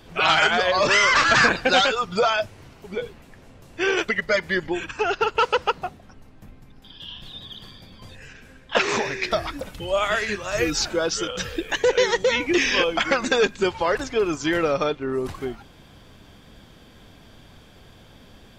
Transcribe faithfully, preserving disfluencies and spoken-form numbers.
Bring it back, people. Oh my god. Why are you like scratch it? The part is going to zero to one hundred real quick.